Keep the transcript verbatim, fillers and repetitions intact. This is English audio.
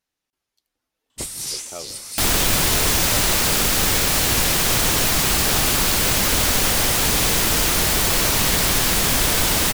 The color.